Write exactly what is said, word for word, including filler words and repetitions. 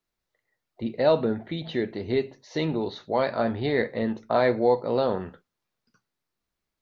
The album featured the hit singles "Why I'm Here" and "I Walk Alone".